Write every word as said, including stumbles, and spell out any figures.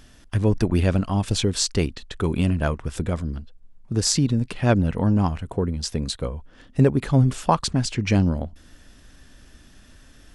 I vote that we have an officer of state to go in and out with the government, with a seat in the cabinet or not, according as things go, and that we call him Foxmaster General.